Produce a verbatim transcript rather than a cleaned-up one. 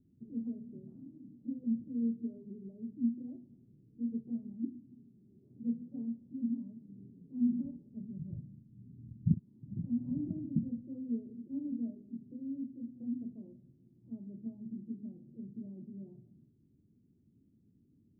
to horses to improve your relationship, your performance, the trust you have, and the health of your horse. And I'm going to just show you one of the basic principles of the Pellington P-TECH is the idea